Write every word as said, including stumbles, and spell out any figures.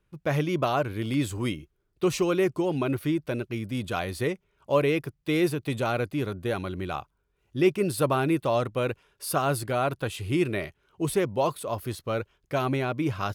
پہلی بار ریلیز ہوئی تو شعلے کو منفی تنقیدی جائزے اور ایک تیز تجارتی ردعمل ملا، لیکن زبانی طور پر سازگار تشہیر نے اسے باکس آفس پر کامیابی حاصل